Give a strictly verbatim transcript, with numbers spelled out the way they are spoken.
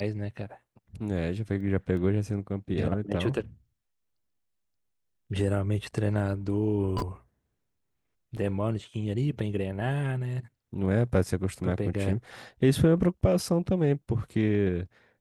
né, cara? É, já, foi, já pegou já sendo campeão e Geralmente o, tal. tre- geralmente o treinador demora um tiquinho ali pra engrenar, né? Não é para se Pra acostumar com o time. pegar. Isso foi uma preocupação também, porque